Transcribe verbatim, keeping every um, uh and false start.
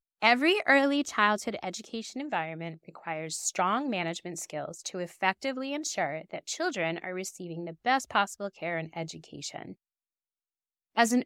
Every early childhood education environment requires strong management skills to effectively ensure that children are receiving the best possible care and education. As an